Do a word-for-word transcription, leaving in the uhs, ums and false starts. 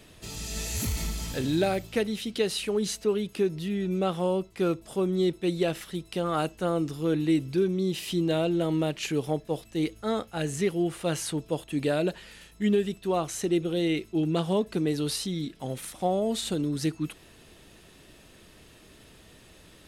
La qualification historique du Maroc, premier pays africain à atteindre les demi-finales. Un match remporté un à zéro face au Portugal. Une victoire célébrée au Maroc, mais aussi en France. Nous écoutons